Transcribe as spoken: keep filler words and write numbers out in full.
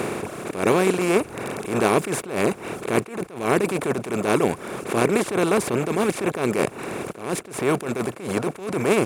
பரவாயில்லையே, இந்த ஆஃபீஸில் கட்டிடத்தை வாடகைக்கு எடுத்திருந்தாலும் ஃபர்னிச்சர் எல்லாம் சொந்தமாக வச்சுருக்காங்க. காஸ்ட் சேவ் பண்ணுறதுக்கு இது போதுமே.